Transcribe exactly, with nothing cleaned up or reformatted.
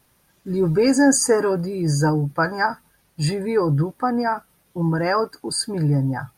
Ljubezen se rodi iz zaupanja, živi od upanja, umre od usmiljenja.